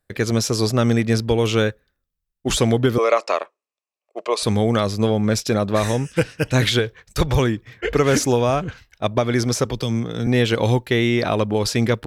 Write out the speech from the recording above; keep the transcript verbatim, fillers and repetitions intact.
Keď sme sa zoznámili dnes, bolo, že už som objavil Ratar. Kúpil som ho u nás v Novom Meste nad Váhom, takže to boli prvé slova a bavili sme sa potom nie že o hokeji alebo o Singapúre,